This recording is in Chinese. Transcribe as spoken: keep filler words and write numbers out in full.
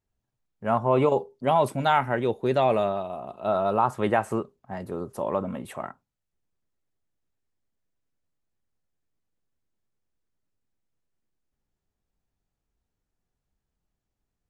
然后又然后从那儿又回到了呃拉斯维加斯，哎，就走了那么一圈儿。